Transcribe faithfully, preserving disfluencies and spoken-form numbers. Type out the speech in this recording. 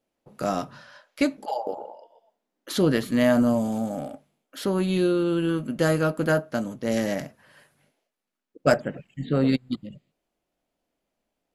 とか、結構、そうですね、あの、そういう大学だったので、よかったですね、そういう意味で。